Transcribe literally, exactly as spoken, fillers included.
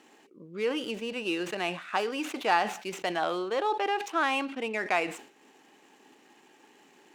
Really easy to use, and I highly suggest you spend a little bit of time putting your guides